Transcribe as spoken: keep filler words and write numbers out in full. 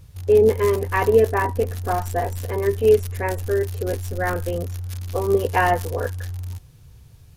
In an adiabatic process, energy is transferred to its surroundings only as work.